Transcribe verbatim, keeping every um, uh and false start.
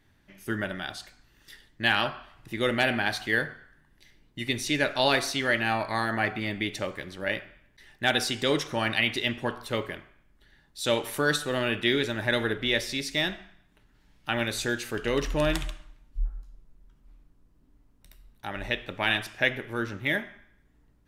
through MetaMask. Now, if you go to MetaMask here, you can see that all I see right now are my B N B tokens, right? Now to see Dogecoin, I need to import the token. So first, what I'm going to do is I'm going to head over to B S C scan. I'm going to search for Dogecoin. I'm going to hit the Binance Pegged version here.